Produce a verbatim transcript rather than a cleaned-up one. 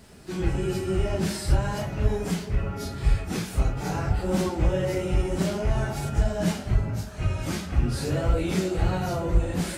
Tell you how it